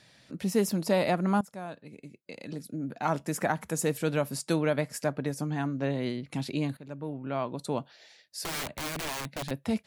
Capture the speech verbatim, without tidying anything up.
Precis som du säger, även om man ska, liksom, alltid ska akta sig för att dra för stora växlar på det som händer i kanske enskilda bolag och så, så är det kanske ett tecken